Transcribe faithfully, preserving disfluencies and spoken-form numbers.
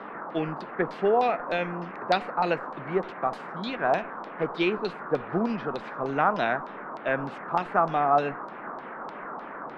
Und bevor ähm, das alles wird passieren, hat Jesus den Wunsch oder das Verlangen, ähm, das Passamahl